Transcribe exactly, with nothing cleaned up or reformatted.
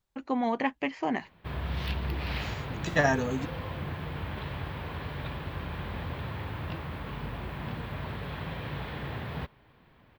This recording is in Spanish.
como otras personas. Claro.